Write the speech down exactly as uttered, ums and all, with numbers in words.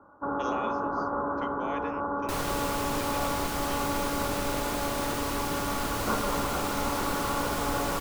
allows us to widen the